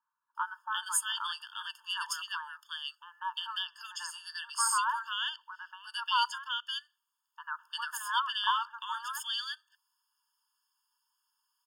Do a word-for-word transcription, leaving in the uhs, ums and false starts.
on the side, on the side like, like, like the P N G that we're playing. And that, and that coach is either going to be super hot, where the veins are popping, and they're flipping out, arms are flailing.